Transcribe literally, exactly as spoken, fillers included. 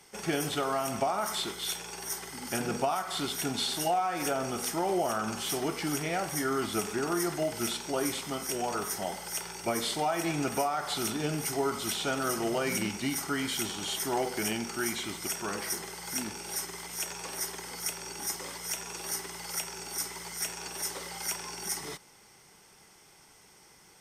Pins are on boxes, and the boxes can slide on the throw arm, so what you have here is a variable displacement water pump. By sliding the boxes in towards the center of the leg, he decreases the stroke and increases the pressure. Hmm.